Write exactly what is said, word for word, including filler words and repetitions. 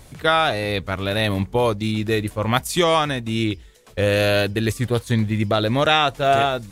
e parleremo un po' di idee di formazione, di eh, delle situazioni di Dybala e Morata, sì.